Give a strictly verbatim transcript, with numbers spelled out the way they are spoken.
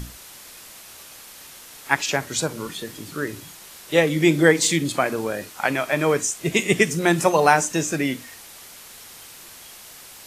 Acts chapter seven, verse fifty-three. Yeah, you've been great students, by the way. I know, I know it's it's mental elasticity